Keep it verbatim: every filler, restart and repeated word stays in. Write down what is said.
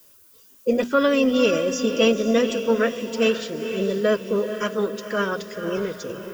In the following years he gained a notable reputation in the local avant-garde community.